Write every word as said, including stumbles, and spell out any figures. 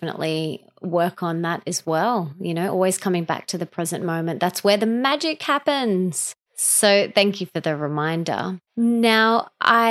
definitely work on that as well. You know, always coming back to the present moment. That's where the magic happens. So thank you for the reminder. Now, I